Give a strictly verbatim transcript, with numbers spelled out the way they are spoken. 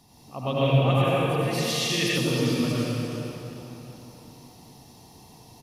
Обогнул Африку в тысяча четыреста восемьдесят восьмом.